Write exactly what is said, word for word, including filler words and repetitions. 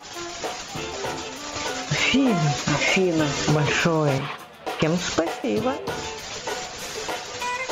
Афина, Афина, большое. Всем спасибо.